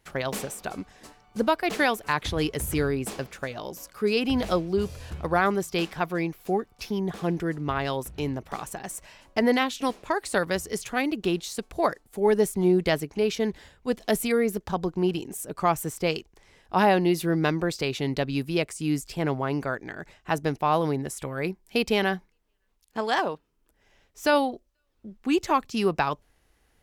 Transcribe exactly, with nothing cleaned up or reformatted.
trail system. The Buckeye Trail is actually a series of trails, creating a loop around the state covering fourteen hundred miles in the process. And the National Park Service is trying to gauge support for this new designation with a series of public meetings across the state. Ohio Newsroom member station W V X U's Tana Weingartner has been following the story. Hey, Tana. Hello. So we talked to you about